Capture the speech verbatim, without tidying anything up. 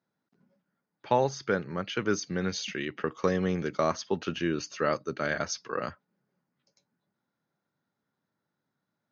Paul spent much of his ministry proclaiming the gospel to Jews throughout the diaspora.